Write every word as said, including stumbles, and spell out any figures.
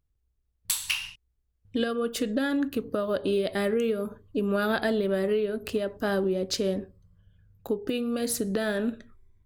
Lobo Sudan kipoko iye aryo i mwaka alip aryo ki apar wiye acel, ku piny me Sudan